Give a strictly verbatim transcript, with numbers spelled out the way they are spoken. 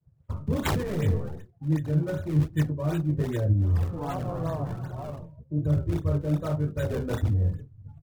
ये जन्नत के इस्तिकबाल की तैयारी है। धरती पर चलता फिरता जन्नती है।